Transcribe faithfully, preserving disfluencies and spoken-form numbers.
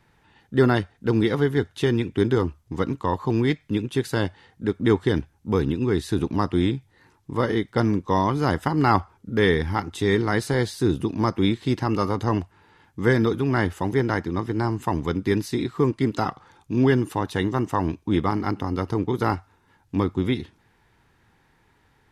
Điều này đồng nghĩa với việc trên những tuyến đường vẫn có không ít những chiếc xe được điều khiển bởi những người sử dụng ma túy. Vậy cần có giải pháp nào để hạn chế lái xe sử dụng ma túy khi tham gia giao thông? Về nội dung này, phóng viên Đài Tiếng nói Việt Nam phỏng vấn tiến sĩ Khương Kim Tạo, nguyên Phó Chánh Văn phòng Ủy ban An toàn Giao thông Quốc gia. Mời quý vị.